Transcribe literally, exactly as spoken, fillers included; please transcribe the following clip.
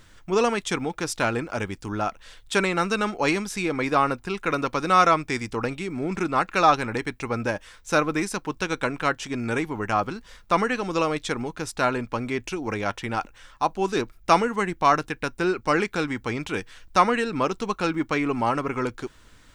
முதலமைச்சர் மு க ஸ்டாலின் அறிவித்துள்ளார். சென்னை நந்தனம் ஒய் எம் சி ஏ மைதானத்தில் கடந்த பதினாறாம் தேதி தொடங்கி மூன்று நாட்களாக நடைபெற்று வந்த சர்வதேச புத்தக கண்காட்சியின் நிறைவு விழாவில் தமிழக முதலமைச்சர் மு க ஸ்டாலின் பங்கேற்று உரையாற்றினார். அப்போது தமிழ் வழி பாடத்திட்டத்தில் பள்ளிக்கல்வி பயின்று தமிழில் மருத்துவக் கல்வி பயிலும் மாணவர்களுக்கு